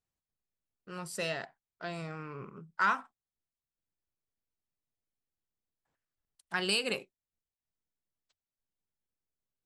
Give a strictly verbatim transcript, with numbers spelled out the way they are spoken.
No sé. em, A, alegre.